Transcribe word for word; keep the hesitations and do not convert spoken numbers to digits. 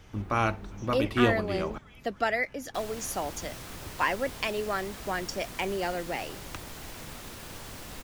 คุณป้าบ้าไปเที่ยวคนเดียว The butter is always salted. Why would anyone want it any other way?